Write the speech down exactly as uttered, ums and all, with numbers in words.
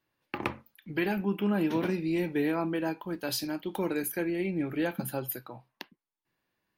Berak gutuna igorri die bere ganberako eta senatuko ordezkariei neurriak azaltzeko.